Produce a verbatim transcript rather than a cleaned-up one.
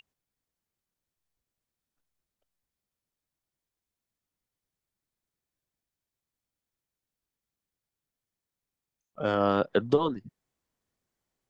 آه الضالي.